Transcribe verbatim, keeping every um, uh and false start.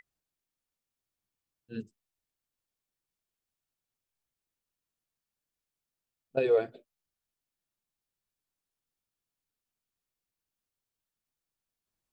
مم. ايوه أيوة.